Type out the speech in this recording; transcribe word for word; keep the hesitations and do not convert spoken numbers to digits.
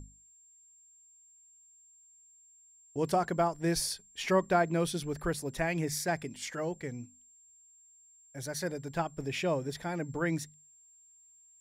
We'll talk about this stroke diagnosis with Chris Letang, his second stroke. And as I said at the top of the show, this kind of brings